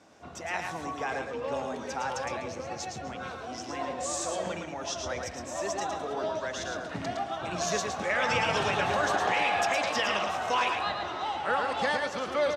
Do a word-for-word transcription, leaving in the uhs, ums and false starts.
Definitely gotta be going Todd Titans at this point. He's landed so many more strikes, consistent forward pressure, and he's just barely out of the way. The first big takedown of the fight. We're on the canvas for the first.